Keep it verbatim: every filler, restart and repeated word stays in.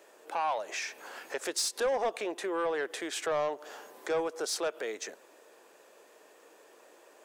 polish. If it's still hooking too early or too strong, go with the slip agent.